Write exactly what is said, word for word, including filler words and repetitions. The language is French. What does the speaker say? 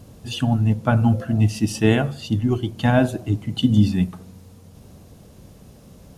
Cette utilisation n'est pas non plus nécessaire si l'uricase est utilisé.